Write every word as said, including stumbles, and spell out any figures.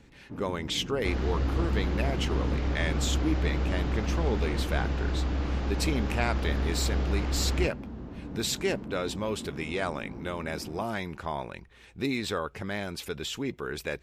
Going straight or curving naturally and sweeping can control these factors. The team captain is simply Skip. The skip does most of the yelling, known as line calling. These are commands for the sweepers that